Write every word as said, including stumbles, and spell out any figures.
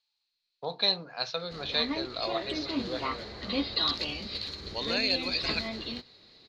ممكن أسبب مشاكل أو أحس إني وِحِش. والله يا الواحد حت